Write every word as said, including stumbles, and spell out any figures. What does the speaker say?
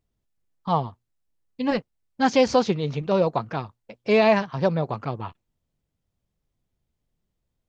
哦，因为那些搜寻引擎都有广告，A I 好像没有广告吧？